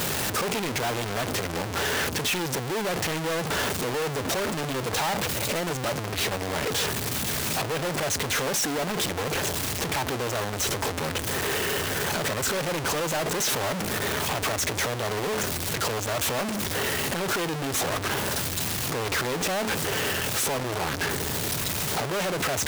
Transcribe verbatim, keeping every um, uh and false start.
Click in your driving rectangle to choose the blue rectangle, the word report menu at the top, and this button over here on the right. I'll go ahead and press control C on my keyboard to copy those elements to the clipboard. Okay, let's go ahead and close out this form. I'll press control W to close that form, and we'll create a new form. Go to Create tab, Form one. I'll go ahead and press